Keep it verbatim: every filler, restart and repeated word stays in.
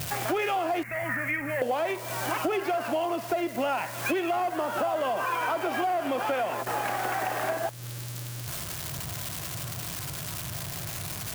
We don't hate those of you who are white. We just want to stay black. We love my color. I just love myself.